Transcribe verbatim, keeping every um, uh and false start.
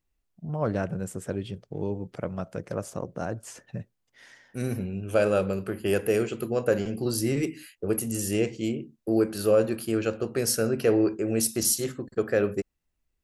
uma olhada nessa série de novo pra matar aquelas saudades. Uhum, vai lá, mano, porque até eu já tô com vontade. Inclusive, eu vou te dizer aqui o episódio que eu já tô pensando, que é o- é um específico que eu quero ver.